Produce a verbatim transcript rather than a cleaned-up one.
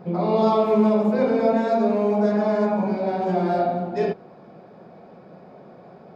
اللهم اغفر لنا ذنوبنا كلها